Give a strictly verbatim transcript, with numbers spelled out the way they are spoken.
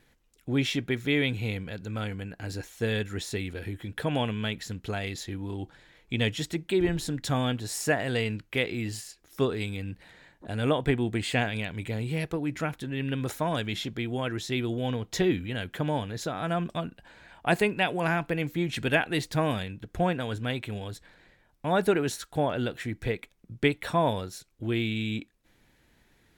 we should be viewing him at the moment as a third receiver who can come on and make some plays, who will, you know, just to give him some time to settle in, get his footing. And, and a lot of people will be shouting at me going, yeah, but we drafted him number five. He should be wide receiver one or two. You know, come on. It's, and I'm, I'm, I think that will happen in future. But at this time, the point I was making was I thought it was quite a luxury pick because we